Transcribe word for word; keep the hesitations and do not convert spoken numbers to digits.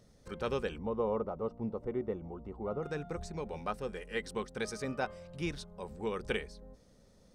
Disfrutado del modo Horda dos punto cero y del multijugador del próximo bombazo de Xbox trescientos sesenta Gears of War tres.